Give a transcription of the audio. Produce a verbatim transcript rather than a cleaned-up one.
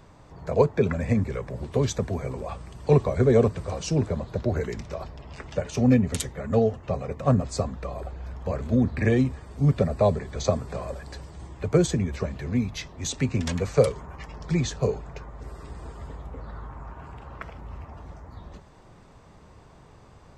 Tavoittelemani henkilö puhuu toista puhelua. Olkaa hyvä ja odottakaa sulkematta puhelinta. Personen ni försöker nå talar ett annat samtal. Var god dröj utan att avbryta samtalet. The person you're trying to reach is speaking on the phone. Please hold.